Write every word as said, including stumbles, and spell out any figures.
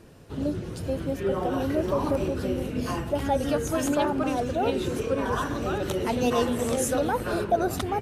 Через несколько минут уже будем проходить. Я просто порежешь, порежешь. А меня не буду снимать. Я буду снимать.